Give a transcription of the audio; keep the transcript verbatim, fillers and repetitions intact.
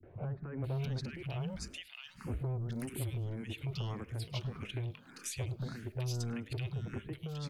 Einsteigen wir da ein bisschen tiefer ein. Und würde mich, mich unter Prozent interessieren. Was ist denn eigentlich deine Geschichte?